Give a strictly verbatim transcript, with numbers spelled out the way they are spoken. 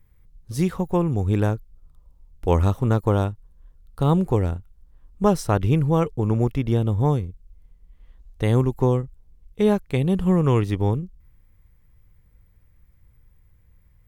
যিসকল মহিলাক পঢ়া-শুনা কৰা, কাম কৰা বা স্বাধীন হোৱাৰ অনুমতি দিয়া নহয় তেওঁলোকৰ এয়া কেনেধৰণৰ জীৱন?